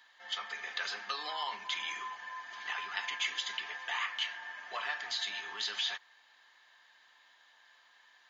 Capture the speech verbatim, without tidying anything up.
Something that doesn't belong to you. Now you have to choose to give it back. What happens to you is of such...